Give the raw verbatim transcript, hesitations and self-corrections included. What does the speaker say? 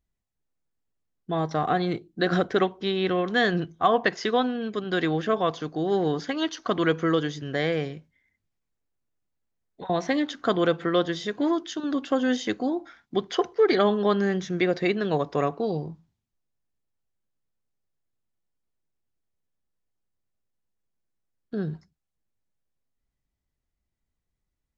맞아. 아니, 내가 들었기로는 아웃백 직원분들이 오셔가지고 생일 축하 노래 불러주신대. 어, 생일 축하 노래 불러주시고, 춤도 춰주시고, 뭐 촛불 이런 거는 준비가 돼 있는 것 같더라고. 응.